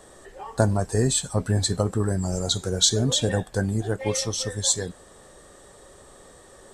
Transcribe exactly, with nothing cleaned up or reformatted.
Tanmateix, el principal problema de les operacions era obtenir recursos suficients.